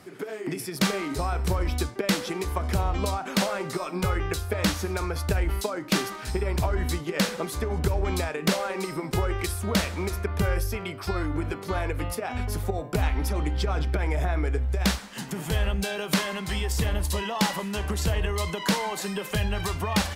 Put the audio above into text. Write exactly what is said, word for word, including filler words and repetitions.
This is me, I approach the bench, and if I can't lie, I ain't got no defense, and I'ma stay focused. It ain't over yet, I'm still going at it, I ain't even broke a sweat. And it's the Perth City crew with the plan of attack, so fall back and tell the judge bang a hammer to that. The venom that a venom be a sentence for life. I'm the crusader of the cause and defender of right.